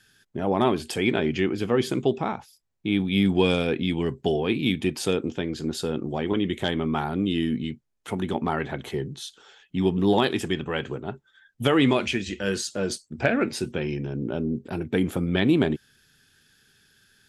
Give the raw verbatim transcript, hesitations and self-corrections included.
You know, when I was a teenager, it was a very simple path. You you were you were a boy. You did certain things in a certain way. When you became a man, you you probably got married, had kids. You were likely to be the breadwinner, very much as as as parents had been and and and had been for many many.